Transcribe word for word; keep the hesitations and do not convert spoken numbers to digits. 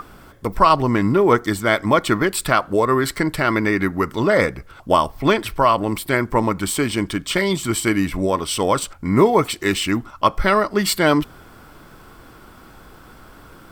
The problem in Newark is that much of its tap water is contaminated with lead. While Flint's problem stemmed from a decision to change the city's water source, Newark's issue apparently stems